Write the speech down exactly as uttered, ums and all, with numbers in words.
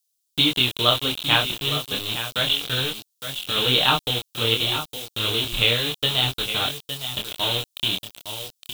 See these lovely cabbages and these fresh herbs, early apples, ladies, early pears and apricots, and all peas.